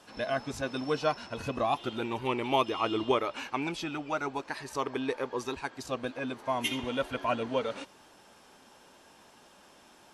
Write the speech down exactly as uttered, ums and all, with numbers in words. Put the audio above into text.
لاعكس هذا الوجع، الخبره عقد لانه هون ماضي على الورق، عم نمشي لورا وكحي صار باللقب، قصد الحكي صار بالقلب، فعم دور ولفلف على الورق.